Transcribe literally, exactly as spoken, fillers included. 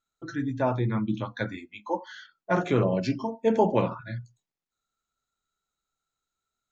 accreditata in ambito accademico, archeologico e popolare.